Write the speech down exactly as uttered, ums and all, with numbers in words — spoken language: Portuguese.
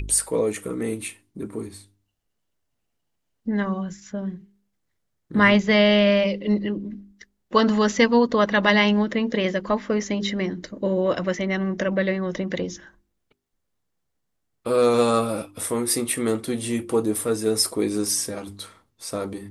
psicologicamente depois. Nossa. Né? Mas é. Quando você voltou a trabalhar em outra empresa, qual foi o sentimento? Ou você ainda não trabalhou em outra empresa? Ah, foi um sentimento de poder fazer as coisas certo, sabe?